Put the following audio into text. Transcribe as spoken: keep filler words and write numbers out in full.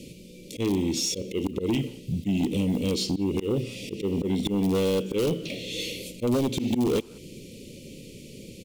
Hey, what's up everybody, B M S Lou here. Hope everybody's doing well out there. I wanted to do a